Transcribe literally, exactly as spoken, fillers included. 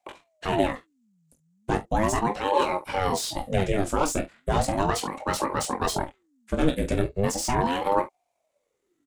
Pioneer. But why is it when Pioneer has the idea of Frosted, they also know Westworld, Westworld, Westworld, Westworld? For them, it didn't necessarily, or